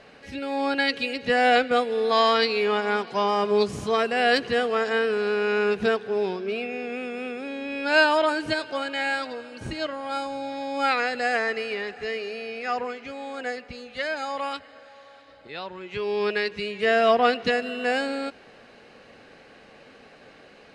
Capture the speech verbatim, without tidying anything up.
يتلون كتاب الله وأقاموا الصلاة وأنفقوا مما رزقناهم سرا وعلانية يرجون تجارة يرجون تجارة لن